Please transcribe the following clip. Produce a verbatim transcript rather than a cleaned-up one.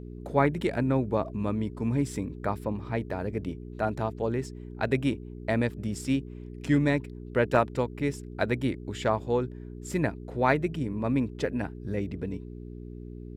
ꯈ꯭ꯋꯥꯏꯗꯒꯤ ꯑꯅꯧꯕ ꯃꯃꯤ ꯀꯨꯝꯍꯩꯁꯤꯡ ꯀꯥꯞꯐꯝ ꯍꯥꯏꯇꯥꯔꯒꯗꯤ ꯇꯥꯟꯊꯥꯄꯣꯂꯤꯁ, ꯑꯗꯒꯤ ꯑꯦꯝ ꯑꯦꯐ ꯗꯤ ꯁꯤ, ꯀ꯭ꯌꯨꯃꯦꯛ, ꯄ꯭ꯔꯇꯥꯞ ꯇꯣꯀꯤꯁ, ꯑꯗꯒꯤ ꯎꯁꯥ ꯍꯣꯜ ꯁꯤꯅ ꯈ꯭ꯋꯥꯏꯗꯒꯤ ꯃꯃꯤꯡ ꯆꯠꯅ ꯂꯩꯔꯤꯕꯅꯤ꯫